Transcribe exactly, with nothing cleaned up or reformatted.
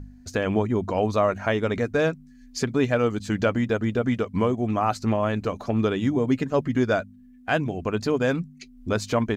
understand what your goals are and how you're going to get there, simply head over to w w w dot mogul mastermind dot com dot a u where we can help you do that and more. But until then, let's jump in.